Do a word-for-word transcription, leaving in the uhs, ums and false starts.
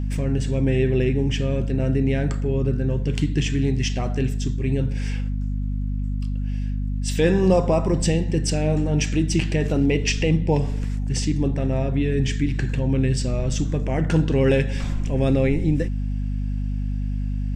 Es war meine Überlegung schon, den Andi Nyankpo oder den Otar Kitaschwili in die Startelf zu bringen. Es fehlen noch ein paar Prozent jetzt an, an Spritzigkeit, an Matchtempo. Das sieht man dann auch, wie er ins Spiel gekommen ist. Eine super Ballkontrolle, aber noch in der